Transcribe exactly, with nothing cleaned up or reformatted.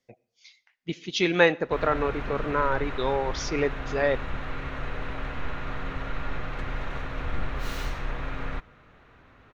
Difficilmente potranno ritornare i Dorsi, le Zeppe.